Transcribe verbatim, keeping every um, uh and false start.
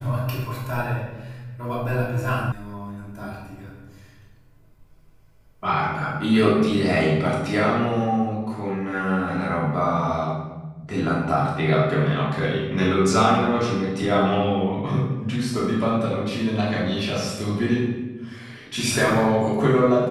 o anche portare roba bella pesante no, in Antartica. Guarda, io direi partiamo con eh, la roba dell'Antartica più o meno, ok? Nello zaino ci mettiamo giusto di pantaloncini e una camicia stupidi. Ci stiamo con quello là